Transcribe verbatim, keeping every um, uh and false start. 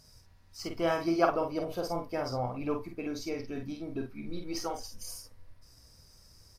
C'était un vieillard d'environ soixante-quinze ans. Il occupait le siège de Digne depuis mille huit cent six.